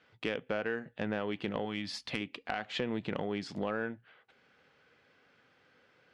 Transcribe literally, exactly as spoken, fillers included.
get better, and that we can always take action. We can always learn.